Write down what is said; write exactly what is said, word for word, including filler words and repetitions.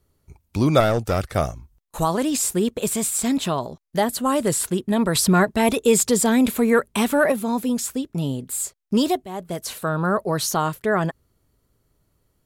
Blue Nile dot com. Quality sleep is essential. That's why the Sleep Number Smart Bed is designed for your ever-evolving sleep needs. Need a bed that's firmer or softer on